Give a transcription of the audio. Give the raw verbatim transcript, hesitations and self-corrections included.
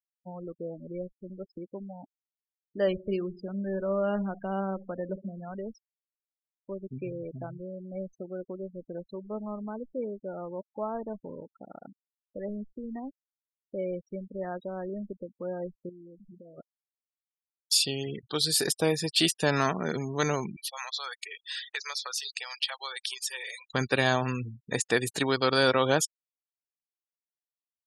como lo que vendría siendo así como la distribución de drogas acá para los menores, porque también es súper curioso, pero súper normal que cada dos cuadras o cada tres esquinas eh, siempre haya alguien que te pueda distribuir drogas. Sí, pues está ese chiste, ¿no? Bueno, famoso de que es más fácil que un chavo de quince encuentre a un este distribuidor de drogas